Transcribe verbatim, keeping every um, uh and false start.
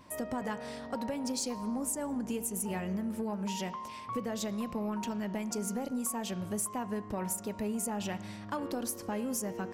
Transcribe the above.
listopada odbędzie się w Muzeum Diecezjalnym w Łomży. Wydarzenie połączone będzie z wernisażem wystawy Polskie pejzaże autorstwa Józefa